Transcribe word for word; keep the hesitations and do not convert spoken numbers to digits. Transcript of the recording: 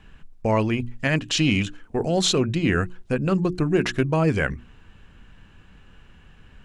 Barley and cheese were all so dear that none but the rich could buy them.